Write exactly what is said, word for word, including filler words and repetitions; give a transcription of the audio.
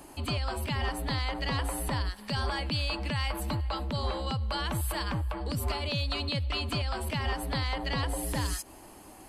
Дело скоростная трасса, в голове играет звук помпового баса. Ускорению нет предела, скоростная трасса.